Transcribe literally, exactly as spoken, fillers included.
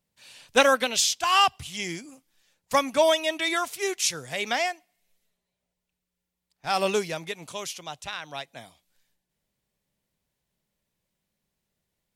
that are going to stop you from going into your future. Amen? Hallelujah. I'm getting close to my time right now.